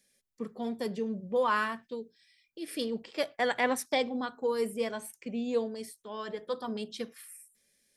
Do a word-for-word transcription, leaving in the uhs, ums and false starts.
por conta de um boato. Enfim, o que que, elas pegam uma coisa e elas criam uma história totalmente